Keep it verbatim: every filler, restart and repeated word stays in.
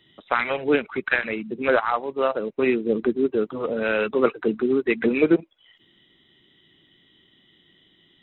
saameyn weyn ku keenay degmada Caabudwaaq ee qoyga galgaduud gobolka galgaduud ee galmudug